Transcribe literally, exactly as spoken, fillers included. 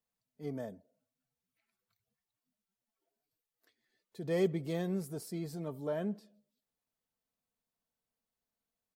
Amen. Today begins the season of Lent.